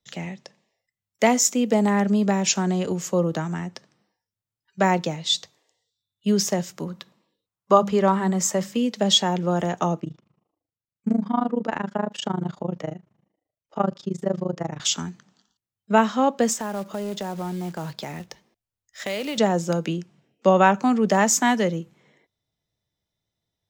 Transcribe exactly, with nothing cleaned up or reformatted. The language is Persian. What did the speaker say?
کرد. دستی به نرمی بر شانه او فرود آمد. برگشت. یوسف بود. با پیراهن سفید و شلوار آبی. موها رو به عقب شانه خورده. پاکیزه و درخشان. وهاب به سراپای جوان نگاه کرد. خیلی جذابی. باور کن رو دست نداری.